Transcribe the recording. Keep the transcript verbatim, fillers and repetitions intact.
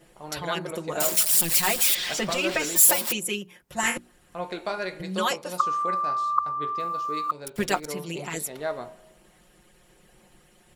time of the world. Okay, so do your best to stay busy, plan night productively as